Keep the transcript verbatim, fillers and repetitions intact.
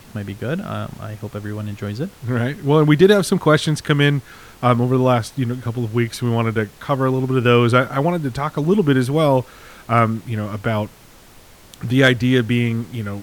might be good. Um, I hope everyone enjoys it. Right. Well, we did have some questions come in um, over the last you know couple of weeks. We wanted to cover a little bit of those. I, I wanted to talk a little bit as well, um, you know, about the idea being, you know,